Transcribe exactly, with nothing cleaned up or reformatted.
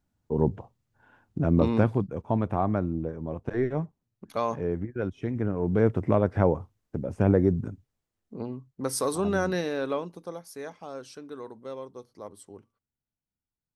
في اوروبا. لما امم. بتاخد اقامه عمل اماراتيه، اه. آه، فيزا الشنجن الاوروبيه بتطلع لك هوا، تبقى سهله جدا. مم. بس اظن عن يعني لو انت طالع سياحة الشنجة الاوروبية برضه هتطلع بسهولة.